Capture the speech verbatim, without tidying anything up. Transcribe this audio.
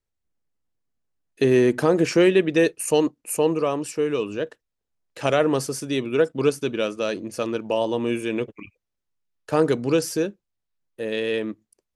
Ee, kanka şöyle bir de son son durağımız şöyle olacak. Karar masası diye bir durak. Burası da biraz daha insanları bağlama üzerine kurulu. Kanka burası